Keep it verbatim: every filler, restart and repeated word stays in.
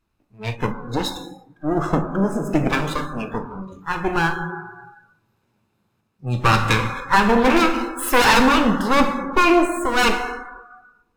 makeup, just two hundred fifty grams of makeup only. Adima. Nee paathe. Adima, so I'm like dripping sweat.